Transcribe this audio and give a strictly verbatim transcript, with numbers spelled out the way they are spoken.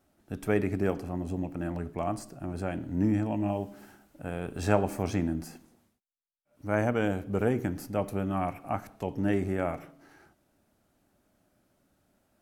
het tweede gedeelte van de zonnepanelen geplaatst en we zijn nu helemaal uh, zelfvoorzienend. Wij hebben berekend dat we na acht tot negen jaar